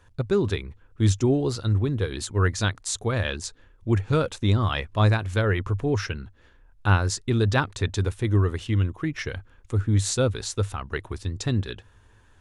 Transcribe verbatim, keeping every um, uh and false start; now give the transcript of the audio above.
A building whose doors and windows were exact squares would hurt the eye by that very proportion, as ill-adapted to the figure of a human creature for whose service the fabric was intended.